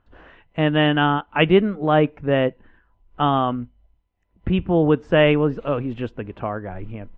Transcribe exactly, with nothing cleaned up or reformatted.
And then uh, I didn't like that um, people would say, well, oh, he's just the guitar guy. He can't